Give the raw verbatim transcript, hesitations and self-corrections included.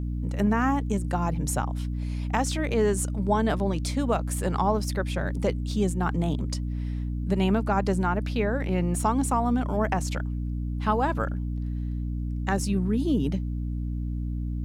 and that is God himself. Esther is one of only two books in all of Scripture that he is not named. The name of God does not appear in Song of Solomon or Esther. However, as you read